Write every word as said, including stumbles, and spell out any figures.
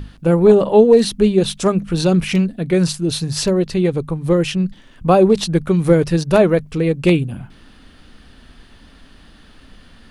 There will always be a strong presumption against the sincerity of a conversion by which the convert is directly a gainer.